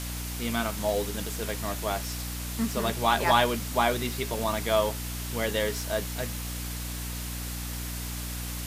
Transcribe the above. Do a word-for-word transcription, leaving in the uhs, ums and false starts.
the amount of mold in the Pacific Northwest. Mm-hmm. So like why yeah. why would why would these people want to go where there's a, a